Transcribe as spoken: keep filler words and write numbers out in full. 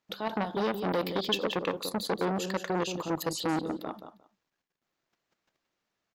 trat Maria von der griechisch-orthodoxen zur römisch-katholischen Konfession über.